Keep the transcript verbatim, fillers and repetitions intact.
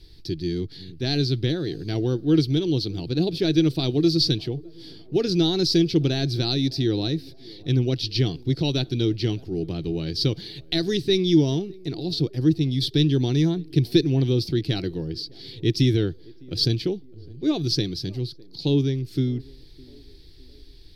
to do, that is a barrier. Now, where, where does minimalism help? It helps you identify what is essential, what is non-essential but adds value to your life, and then what's junk. We call that the no junk rule, by the way. So everything you own and also everything you spend your money on can fit in one of those three categories. It's either essential. We all have the same essentials: clothing, food,